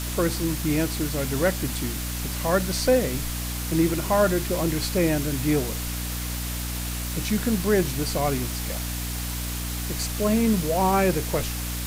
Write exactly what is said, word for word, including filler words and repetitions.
person the answers are directed to. It's hard to say and even harder to understand and deal with. But you can bridge this audience gap. Explain why the question